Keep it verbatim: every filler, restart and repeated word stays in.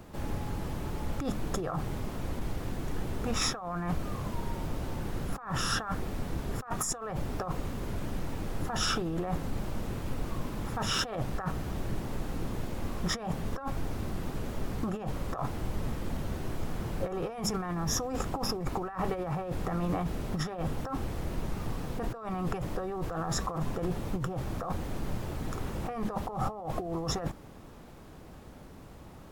picchio, piscione, fascia, fazzoletto, fascile, fascetta, getto, getto. Eli ensimmäinen on suihku, suihkulähde ja heittäminen, getto, ja toinen getto, juutalaiskortteli, getto. Hentoko H kuuluu sieltä